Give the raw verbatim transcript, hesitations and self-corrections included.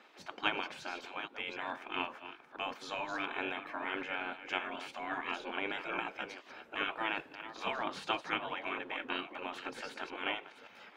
is to play much sense with the nerf of both Zora and the Karamja General Store as money-making methods. Now, granted, Zora's still probably going to be about the most consistent money,